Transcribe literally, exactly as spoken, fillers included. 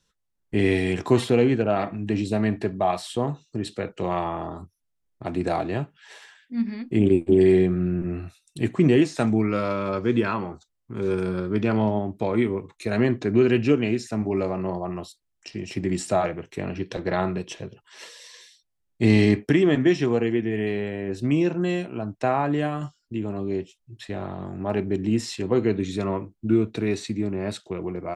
E il costo della vita era decisamente basso rispetto a- all'Italia. Mhm. E, e- e quindi a Istanbul eh, vediamo, eh, vediamo un po'. Io chiaramente due o tre giorni a Istanbul vanno, vanno- ci, ci devi stare perché è una città grande, eccetera. E prima invece vorrei vedere Smirne, l'Antalya, dicono che sia un mare bellissimo, poi credo ci siano due o tre siti UNESCO da quelle